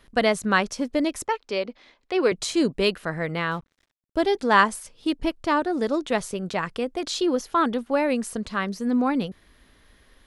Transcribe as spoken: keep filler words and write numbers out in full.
but as might have been expected, they were too big for her now. But at last he picked out a little dressing jacket that she was fond of wearing sometimes in the morning.